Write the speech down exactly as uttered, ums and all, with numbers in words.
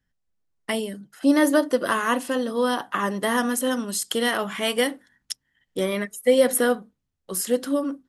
ايوه، في ناس بقى بتبقى عارفة اللي هو عندها مثلا مشكلة او حاجة يعني نفسية بسبب أسرتهم،